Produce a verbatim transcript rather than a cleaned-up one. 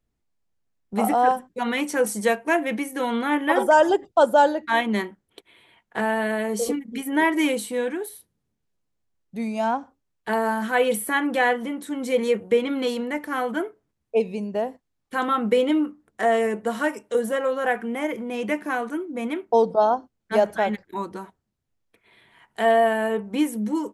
Bizi Aa, kazıklamaya çalışacaklar ve biz de onlarla pazarlık pazarlık. aynen. Ee, şimdi biz nerede yaşıyoruz? Dünya Ee, hayır, sen geldin Tunceli'ye, benim neyimde kaldın? evinde. Tamam, benim e, daha özel olarak ne, neyde kaldın benim? Oda, Hah, aynen yatak. o da. Ee, biz bu